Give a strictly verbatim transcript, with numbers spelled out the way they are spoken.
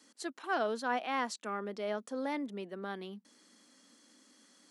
Suppose I asked Armadale to lend me the money.